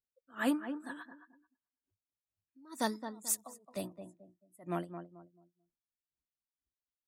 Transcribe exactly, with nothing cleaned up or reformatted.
I know that. Mother loves old things, said Molly.